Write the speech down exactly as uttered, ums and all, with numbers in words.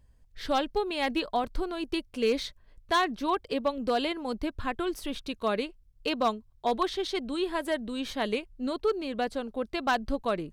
স্বল্পমেয়াদী অর্থনৈতিক ক্লেশ তাঁর জোট এবং দলের মধ্যে ফাটল সৃষ্টি করে এবং অবশেষে দুই হাজার দুই সালে নতুন নির্বাচন করতে বাধ্য করে।